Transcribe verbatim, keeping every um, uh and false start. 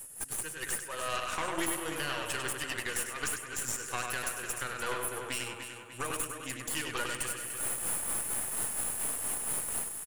specifics, but uh, how are we feeling now, generally speaking? Because obviously this is a podcast that is kind of known for being relatively even keel, but I mean, just